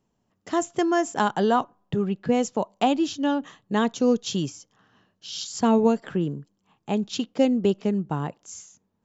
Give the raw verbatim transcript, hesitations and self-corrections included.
customers are allowed to request for additional nacho cheese sour cream and chicken bacon bites